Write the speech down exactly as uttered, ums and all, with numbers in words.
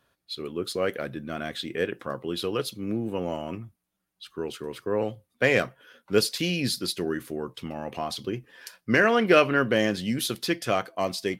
So it looks like I did not actually edit properly. So let's move along. Scroll, scroll, scroll. Bam. Let's tease the story for tomorrow, possibly. Maryland governor bans use of TikTok on state